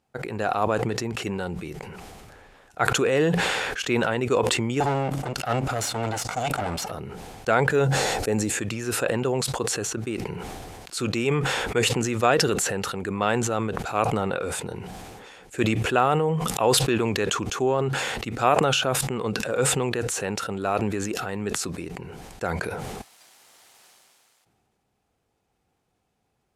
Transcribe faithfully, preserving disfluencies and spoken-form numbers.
in der Arbeit mit den Kindern beten. Aktuell stehen einige Optimierungen und Anpassungen des Curriculums an. Danke, wenn Sie für diese Veränderungsprozesse beten. Zudem möchten Sie weitere Zentren gemeinsam mit Partnern eröffnen. Für die Planung, Ausbildung der Tutoren, die Partnerschaften und Eröffnung der Zentren laden wir Sie ein, mitzubeten. Danke.